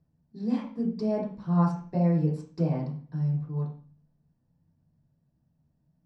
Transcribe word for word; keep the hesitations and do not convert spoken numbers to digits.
Let the dead past bury its dead, I implored.